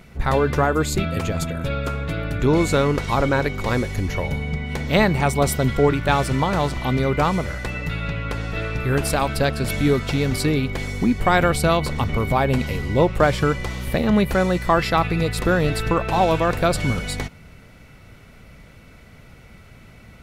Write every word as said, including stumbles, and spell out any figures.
power driver seat adjuster, dual zone automatic climate control, and has less than forty thousand miles on the odometer. Here at South Texas Buick G M C, we pride ourselves on providing a low-pressure, family-friendly car shopping experience for all of our customers.